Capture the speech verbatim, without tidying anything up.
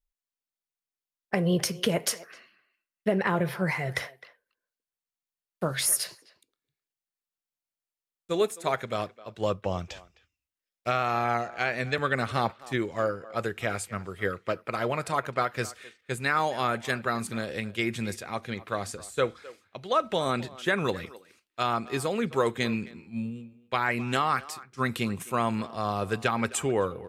I need to get them out of her head first. So let's talk about a blood bond. Uh, and then we're going to hop to our other cast member here. But but I want to talk about, because because now uh, Jen Brown's going to engage in this alchemy process. So a blood bond generally um, is only broken by not drinking from uh, the Domateur